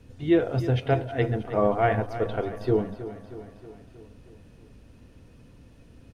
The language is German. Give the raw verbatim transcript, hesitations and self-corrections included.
Bier aus der stadteigenen Brauerei hat zwar Tradition.